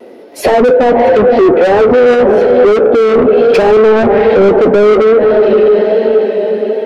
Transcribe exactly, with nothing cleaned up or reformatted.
Side effects include drowsiness, weight gain, trauma, irritability.